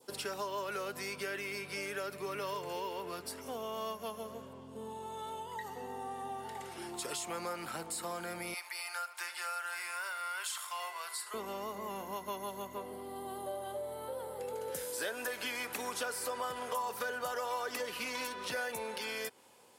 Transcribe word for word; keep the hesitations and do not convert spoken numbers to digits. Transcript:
که حالا دیگری گیرد گلابت را. چشم من حتی نمی بیند دگر عشق خوابت را. زندگی پوچ است و من غافل برای هیچ جنگی.